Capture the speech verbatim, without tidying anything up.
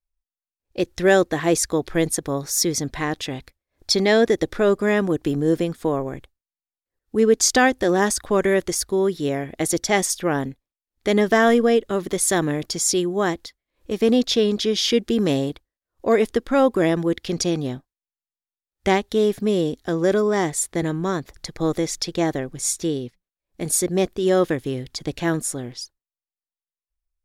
It thrilled the high school principal, Susan Patrick, to know that the program would be moving forward. We would start the last quarter of the school year as a test run, then evaluate over the summer to see what, if any changes should be made, or if the program would continue. That gave me a little less than a month to pull this together with Steve and submit the overview to the counselors.